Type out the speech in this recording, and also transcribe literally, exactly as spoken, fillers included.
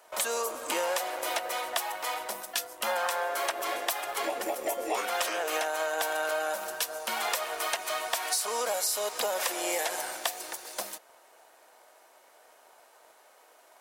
Todavía